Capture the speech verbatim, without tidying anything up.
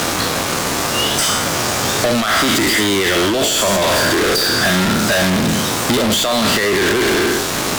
om magie te creëren, los van wat gebeurt. En, en die omstandigheden